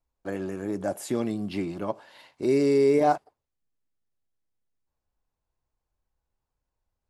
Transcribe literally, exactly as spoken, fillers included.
le redazioni in giro e